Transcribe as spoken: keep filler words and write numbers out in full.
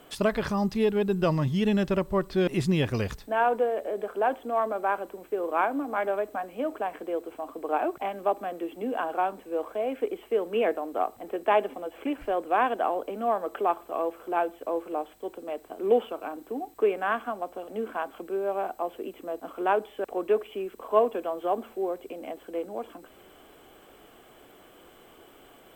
strakker gehanteerd werden dan hier in het rapport uh, is neergelegd? Nou, de, de geluidsnormen waren toen veel ruimer, maar daar werd maar een heel klein gedeelte van gebruikt. En wat men dus nu aan ruimte wil geven is veel meer dan dat. En ten tijde van het vliegveld waren er al enorme klachten over geluidsoverlast tot en met losser aan toe. Kun je nagaan wat er nu gaat gebeuren als we iets met een geluidsproductie groter dan Zandvoort in Enschede Noord gaan